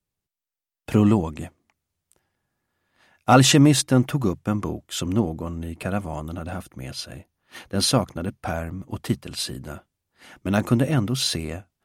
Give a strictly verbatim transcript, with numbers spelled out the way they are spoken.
Prolog. Alkemisten tog upp en bok som någon i karavanen hade haft med sig. Den saknade pärm och titelsida, men han kunde ändå se